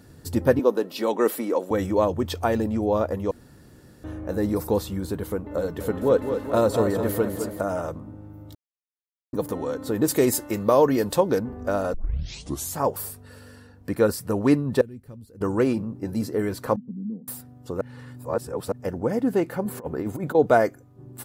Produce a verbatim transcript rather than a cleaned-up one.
depending on the geography of where you are, which island you are, and your, and then you of course use a different uh, different word. Uh, sorry, a different um, of the word. So in this case, in Maori and Tongan, uh, to south, because the wind generally comes, the rain in these areas comes from the north. So that, and where do they come from? If we go back